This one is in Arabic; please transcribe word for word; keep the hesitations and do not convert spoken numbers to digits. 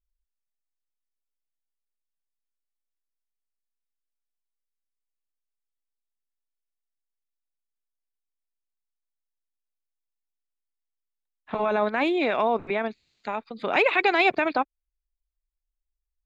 هو لو ني اه بيعمل تعفن صوت، اي حاجه نيه بتعمل تعفن